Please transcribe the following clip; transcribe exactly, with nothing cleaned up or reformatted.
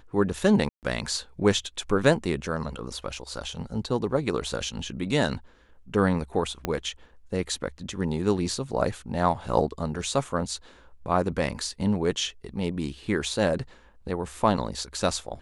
who were defending banks, wished to prevent the adjournment of the special session until the regular session should begin, during the course of which they expected to renew the lease of life now held under sufferance by the banks, in which, it may be here said, they were finally successful.